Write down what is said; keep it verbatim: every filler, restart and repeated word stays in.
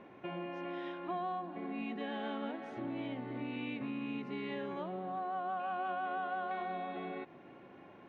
Ой, да во сне ты видела.